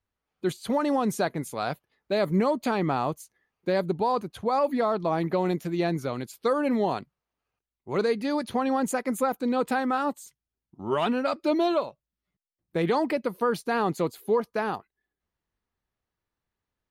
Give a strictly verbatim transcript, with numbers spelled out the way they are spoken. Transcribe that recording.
There's twenty-one seconds left. They have no timeouts. They have the ball at the twelve-yard line going into the end zone. It's third and one. What do they do with twenty-one seconds left and no timeouts? Run it up the middle. They don't get the first down, so it's fourth down.